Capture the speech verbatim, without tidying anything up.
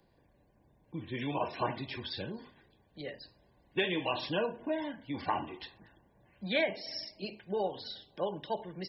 Did you not find it yourself? Yes. Then you must know where you found it. Yes, it was on top of Mister